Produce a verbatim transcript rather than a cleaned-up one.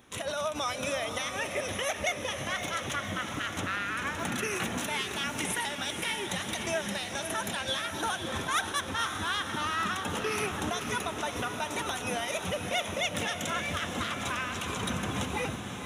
Hello mọi người nhá. Mẹ tao đi xe máy cây nhá, cái đường này nó rất là lát luôn. Nó cứ bập bềnh bập bềnh cho mọi người.